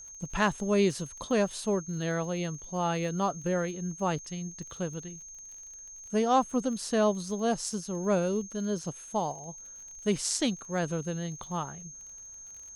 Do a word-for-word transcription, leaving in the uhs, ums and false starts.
The pathways of cliffs ordinarily imply a not very inviting declivity. They offer themselves less as a road than as a fall. They sink rather than incline.